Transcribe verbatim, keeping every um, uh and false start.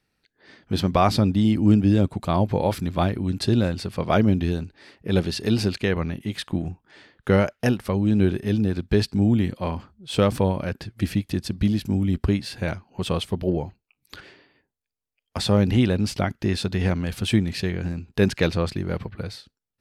Hvis man bare sådan lige uden videre kunne grave på offentlig vej uden tilladelse fra vejmyndigheden, eller hvis elselskaberne ikke skulle gøre alt for at udnytte elnettet bedst muligt og sørge for, at vi fik det til billigst mulige pris her hos os forbrugere. Og så en helt anden snak, det er så det her med forsyningssikkerheden. Den skal altså også lige være på plads.